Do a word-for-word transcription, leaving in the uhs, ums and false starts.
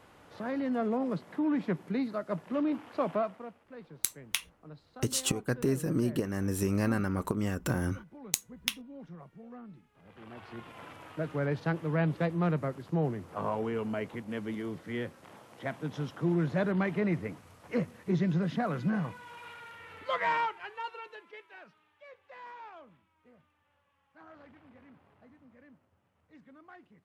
Sailing along as cool as you please like a blooming top up for a pleasure spin. Ekichweka teza migana nizingana na makumi atano. That's where they sunk the Ramsgate motorboat this morning. Oh, we'll make it, never you fear. Chap that's as cool as that'll make anything. Yeah, he's into the shallows now. Look out! Another of the jitters! Get down! Yeah. No, they didn't get him. They didn't get him. He's gonna make it.